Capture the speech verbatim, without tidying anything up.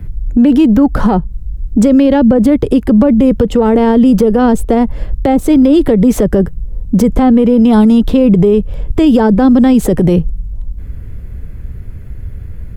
मिगी दुख हा जे मेरा बजट इक बड्डे पचोआड़ै आह्‌ली जगह आस्तै पैसे नेईं कड्ढी सकग जित्थै मेरे ञ्याणे खेढदे ते यादां बनाई सकदे।